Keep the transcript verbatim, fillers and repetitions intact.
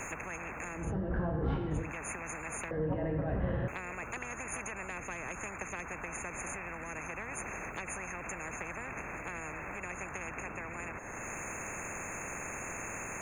the point. Um, some of the calls that she usually gets, she wasn't necessarily getting, but um, I, I mean, I think she did enough. I, I think the fact that they substituted a lot of hitters actually helped in our favor. Um, you know, I think they had kept their lineup